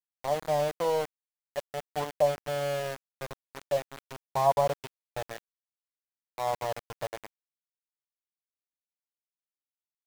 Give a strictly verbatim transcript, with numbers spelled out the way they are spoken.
भाई मैं तो स्कूल टाइम में स्कूल टाइम में महाभारत देखी मैंने। महाभारत